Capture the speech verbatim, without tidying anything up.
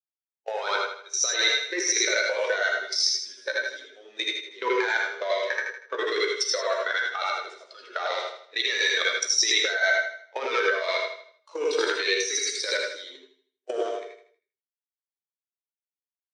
on the site, basically that ball traffic is sixteen, seventeen only. You don't have a dog proto T R map positive one hundred dollars. And again, you know, to save that on another dog, closer to sixteen, seventeen only.